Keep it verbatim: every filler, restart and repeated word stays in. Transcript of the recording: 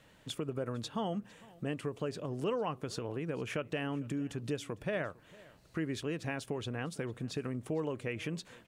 For the veterans' home meant to replace a Little Rock facility that was shut down due to disrepair. Previously, a task force announced they were considering four locations